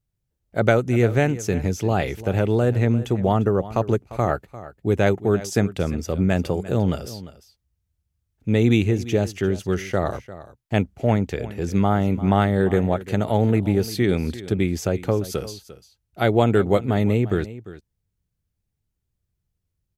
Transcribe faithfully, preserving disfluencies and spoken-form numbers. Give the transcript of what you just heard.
about the events in his life that had led him to wander a public park with outward symptoms of mental illness. Maybe his gestures were sharp and pointed, his mind mired in what can only be assumed to be psychosis. I wondered what my neighbors